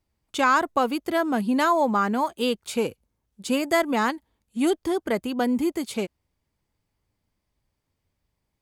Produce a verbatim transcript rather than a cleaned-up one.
ચાર પવિત્ર મહિનાઓમાંનો એક છે, જે દરમિયાન યુદ્ધ પ્રતિબંધિત છે.